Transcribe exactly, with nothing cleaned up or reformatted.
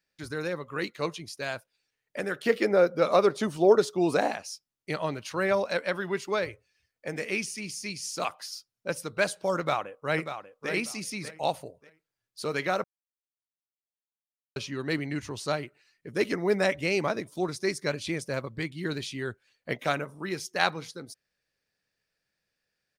there. They have a great coaching staff, and they're kicking the, the other two Florida schools' ass, you know, on the trail every which way. And the A C C sucks. That's the best part about it, right? About it. The right A C C is awful. So they got to, or maybe neutral site. If they can win that game, I think Florida State's got a chance to have a big year this year and kind of reestablish themselves